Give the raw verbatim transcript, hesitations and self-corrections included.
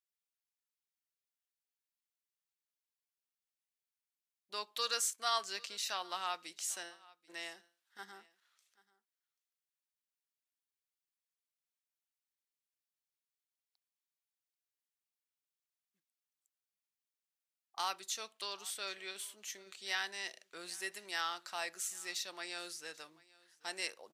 Doktorasını alacak inşallah abi iki seneye. Hı hı. Abi çok doğru söylüyorsun çünkü yani özledim ya kaygısız yaşamayı özledim. Hani o-